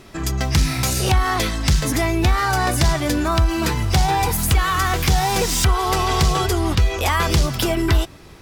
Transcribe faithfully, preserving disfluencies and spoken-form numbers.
Я сгоняла за вином без всякой шуту. Я в юбке ми